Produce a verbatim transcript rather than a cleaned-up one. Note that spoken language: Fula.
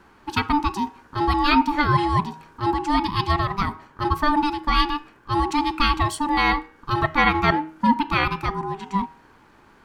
capantati omo ñanti ha o yoodi omo jooɗi e jororgal omo fawndiri koyɗe omo jogi kaytal surnal omo tara ngam humpitaade kabaruuji joni